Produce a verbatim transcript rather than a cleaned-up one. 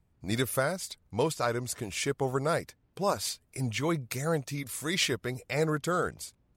Need it fast? Most items can ship overnight. Plus, enjoy guaranteed free shipping and returns.